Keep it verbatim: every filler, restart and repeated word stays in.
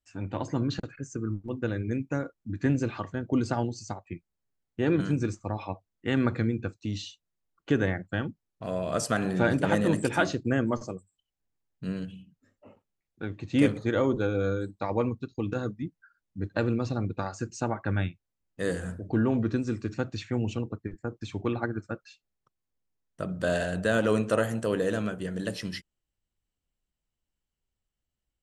انت اصلا مش هتحس بالمده، لان انت بتنزل حرفيا كل ساعه ونص ساعتين، يا اما امم. تنزل استراحه يا اما كمين تفتيش كده يعني، فاهم؟ اه، اسمع ان فانت الكمين حتى ما هناك بتلحقش كتير. تنام مثلا. امم. كتير كم؟ كتير قوي ده. انت عقبال ما بتدخل دهب دي بتقابل مثلا بتاع ست سبع كمائن، ايه. وكلهم بتنزل تتفتش فيهم وشنطك تتفتش وكل حاجه تتفتش. طب آه، ده لو انت رايح انت والعيله ما بيعملكش مشكله؟